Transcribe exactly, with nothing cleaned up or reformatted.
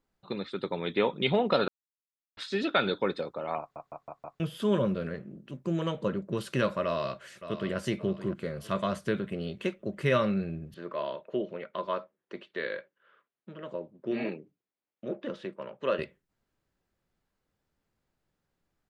国の人とかもいてよ。日本からななじかんで来れちゃうから、そうなんだよね。僕もなんか旅行好きだから、ちょっと安い航空券探してるときに、結構ケアンズが候補に上がってきて、ほんとなんかうご、ん。もっと安いかなくらいで